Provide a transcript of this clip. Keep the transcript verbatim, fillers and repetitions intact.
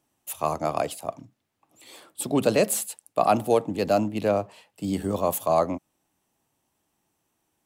Fragen erreicht haben. Zu guter Letzt beantworten wir dann wieder die Hörerfragen